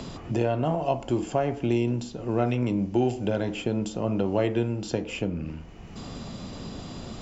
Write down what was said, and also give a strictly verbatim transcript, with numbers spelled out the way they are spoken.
There are now up to five lanes running in both directions on the widened section.